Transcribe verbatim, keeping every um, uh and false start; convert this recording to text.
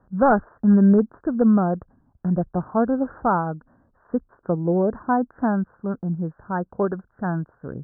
Thus, in the midst of the mud and at the heart of the fog, sits the Lord High Chancellor in his High Court of Chancery.